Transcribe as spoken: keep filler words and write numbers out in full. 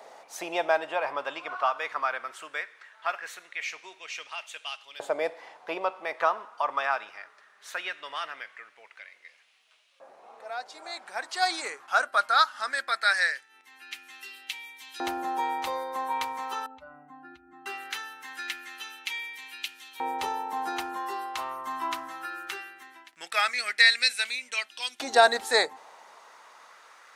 Senior manager Ahmad Ali के मुताबिक हमारे मंसूबे हर किस्म के शुकूक व शुबहात से पाक होने समेत कीमत में कम और मयारी हैं। सैयद नुमान हमें रिपोर्ट करेंगे। कराची में घर चाहिए, हर पता हमें पता है। मुकामी होटल में जमीन डॉट कॉम की जानिब से